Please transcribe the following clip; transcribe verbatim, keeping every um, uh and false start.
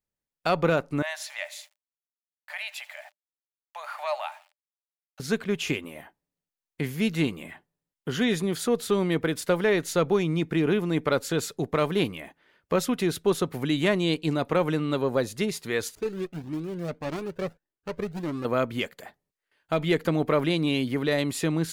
Обратная связь. Критика. Похвала. Заключение. Введение. Жизнь в социуме представляет собой непрерывный процесс управления, по сути, способ влияния и направленного воздействия с целью изменения параметров определенного объекта. Объектом управления являемся мы